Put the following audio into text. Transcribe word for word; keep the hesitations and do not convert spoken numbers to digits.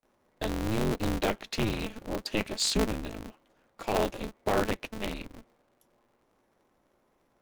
A new inductee will take a pseudonym called a bardic name.